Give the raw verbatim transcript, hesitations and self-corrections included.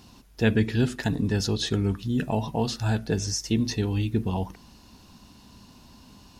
Der Begriff kann in der Soziologie auch außerhalb der Systemtheorie gebraucht werden.